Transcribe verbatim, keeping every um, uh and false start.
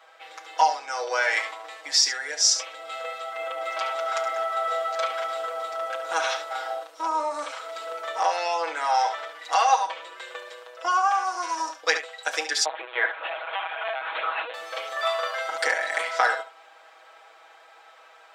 Oh, no way. You serious? Ah. Oh. Oh, no. Oh. Oh. Wait, I think there's something here. Okay, fire.